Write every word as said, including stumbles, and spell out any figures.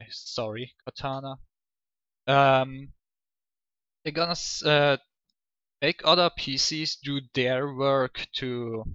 sorry, Cortana. Um, they're gonna uh, make other P Cs do their work to